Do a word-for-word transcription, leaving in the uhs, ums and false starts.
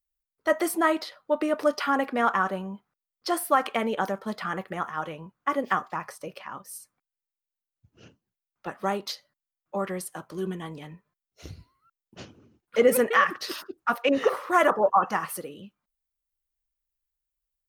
that this night will be a platonic male outing, just like any other platonic male outing at an Outback Steakhouse. But Wright orders a bloomin' onion. It is an act of incredible audacity.